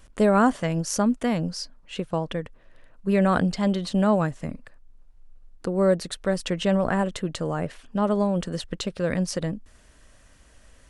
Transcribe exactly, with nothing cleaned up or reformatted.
There are things, some things, she faltered, we are not intended to know, I think. The words expressed her general attitude to life, not alone to this particular incident.